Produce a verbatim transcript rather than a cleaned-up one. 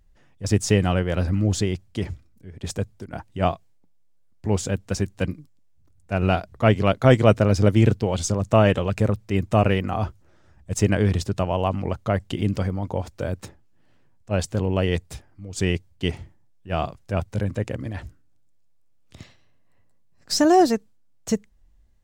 Ja sitten siinä oli vielä se musiikki yhdistettynä. Ja plus, että sitten tällä, kaikilla, kaikilla tällaisella virtuoosisella taidolla kerrottiin tarinaa. Että siinä yhdistyi tavallaan mulle kaikki intohimon kohteet, taistelulajit, musiikki ja teatterin tekeminen. Kun sä löysit sit